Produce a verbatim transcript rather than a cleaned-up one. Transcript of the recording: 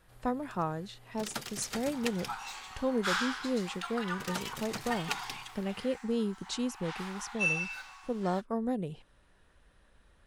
Farmer Hodge has this very minute told me that he hears your granny isn't quite well, and I can't leave the cheese making this morning for love or money.